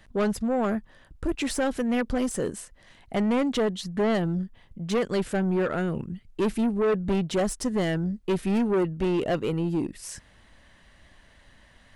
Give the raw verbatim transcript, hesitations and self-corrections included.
Once more, put yourself in their places, and then judge them gently from your own, if you would be just to them, if you would be of any use.